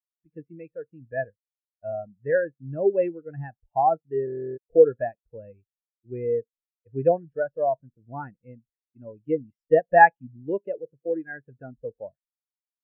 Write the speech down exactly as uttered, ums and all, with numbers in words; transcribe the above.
because he makes our team better. Um, there is no way we're going to have positive quarterback play with if we don't address our offensive line. And, you know, again, you step back, you look at what the 49ers have done so far.